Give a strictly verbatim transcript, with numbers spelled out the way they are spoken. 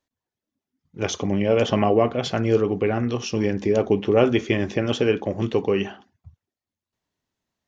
Las comunidades omahuacas han ido recuperando su identidad cultural diferenciándose del conjunto kolla.